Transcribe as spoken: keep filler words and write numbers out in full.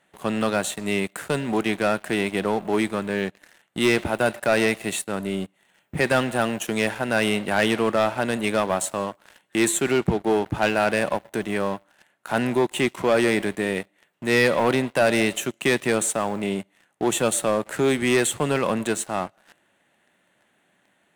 건너가시니 큰 무리가 그에게로 모이거늘 이에 바닷가에 계시더니 회당장 중에 하나인 야이로라 하는 이가 와서 예수를 보고 발 아래 엎드려 간곡히 구하여 이르되 내 어린 딸이 죽게 되었사오니 오셔서 그 위에 손을 얹으사